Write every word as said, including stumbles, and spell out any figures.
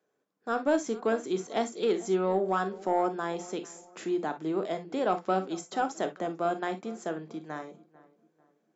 Number sequence is S eight zero one four nine six three W and date of birth is twelve September nineteen seventy nine.